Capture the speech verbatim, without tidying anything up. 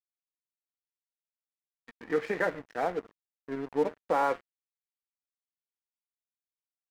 Eu chegava em casa esgotado.